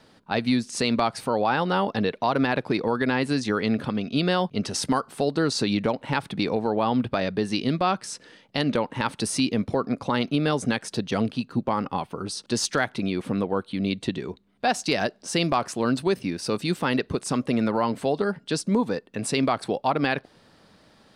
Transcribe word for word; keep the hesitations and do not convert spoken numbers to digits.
I've used SaneBox for a while now, and it automatically organizes your incoming email into smart folders so you don't have to be overwhelmed by a busy inbox and don't have to see important client emails next to junky coupon offers, distracting you from the work you need to do. Best yet, SaneBox learns with you, so if you find it put something in the wrong folder, just move it, and SaneBox will automatically